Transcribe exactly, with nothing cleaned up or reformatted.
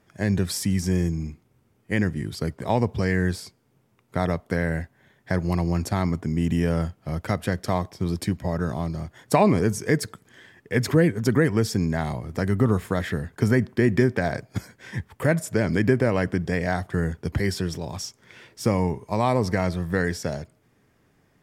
end of season interviews. Like all the players got up there, had one-on-one time with the media. Uh, Kupchak talked. It was a two-parter on. Uh, it's all. It's it's it's great. It's a great listen now. It's like a good refresher because they they did that. Credits to them. They did that like the day after the Pacers loss. So a lot of those guys were very sad.